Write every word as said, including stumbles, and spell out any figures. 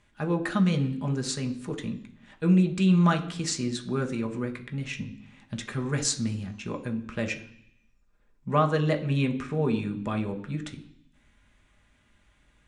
I will come in on the same footing, only deem my kisses worthy of recognition, and caress me at your own pleasure. Rather let me implore you by your beauty.